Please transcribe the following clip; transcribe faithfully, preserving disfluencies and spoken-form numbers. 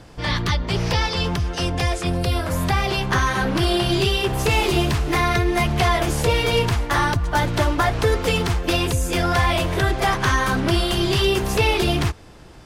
Отдыхали и даже не устали, а мы летели на, на карусели, а потом батуты, весело и круто, а мы летели.